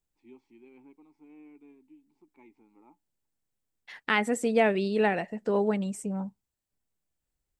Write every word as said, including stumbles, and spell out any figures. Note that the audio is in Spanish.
Sí o sí debes de conocer eh, Jujutsu Kaisen, ¿verdad? Ah, ese sí ya vi, la verdad, ese estuvo buenísimo.